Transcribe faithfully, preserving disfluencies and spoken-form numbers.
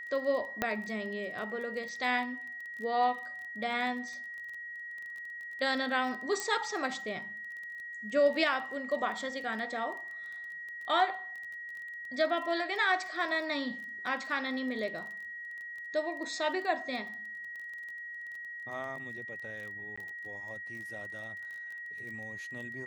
तो वो बैठ जाएंगे। आप बोलोगे stand, walk, dance, turn around, वो सब समझते हैं, जो भी आप उनको भाषा सिखाना चाहो। और जब आप बोलोगे ना आज खाना नहीं, आज खाना नहीं मिलेगा, तो वो गुस्सा भी करते हैं। हाँ मुझे पता है, वो बहुत ही ज़्यादा इमोशनल भी